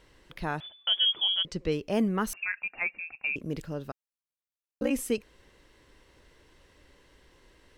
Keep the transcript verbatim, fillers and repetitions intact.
podcast to be and must be medical advice. Please seek